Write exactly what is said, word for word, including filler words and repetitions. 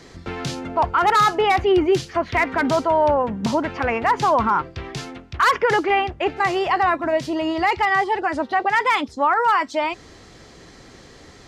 तो अगर आप भी ऐसी इजी सब्सक्राइब कर दो तो बहुत अच्छा लगेगा। सो हाँ, आज के वीडियो के लिए इतना ही। अगर आपको वीडियो अच्छी लगी लाइक करना, शेयर करना, सब्सक्राइब करना। Thanks for watching.